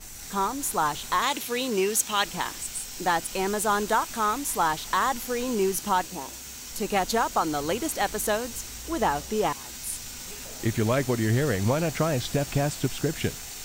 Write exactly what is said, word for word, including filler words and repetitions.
com slash ad-free news podcasts. That's amazon.com slash ad-free news podcast to catch up on the latest episodes without the ads. If you like what you're hearing, why not try a StepCast subscription?